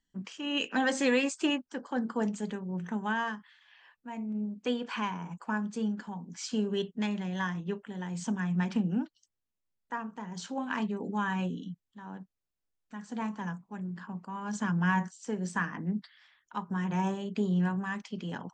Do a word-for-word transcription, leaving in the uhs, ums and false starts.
ที่ มันเป็นซีรีส์ที่ทุกคนควรจะดู เพราะว่ามันตีแผ่ความจริงของชีวิตในหลาย ๆ ยุคหลาย ๆ สมัย หมายถึงตามแต่ละช่วงอายุวัย แล้วนักแสดงแต่ละคนเขาก็สามารถสื่อสารออกมาได้ดีมาก ๆ ทีเดียว